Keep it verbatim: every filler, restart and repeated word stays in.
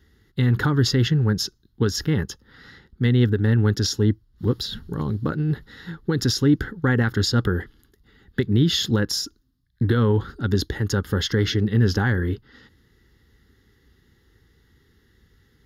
and conversation went, was scant. Many of the men went to sleep, whoops, wrong button, went to sleep right after supper. McNeish lets go of his pent-up frustration in his diary.